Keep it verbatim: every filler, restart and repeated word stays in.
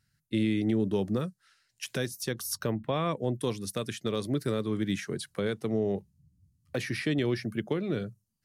и неудобно. Читать текст с компа, он тоже достаточно размытый, надо увеличивать. Поэтому ощущение очень прикольное.